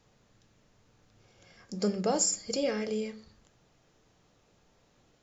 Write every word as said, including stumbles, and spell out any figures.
донбасс реалии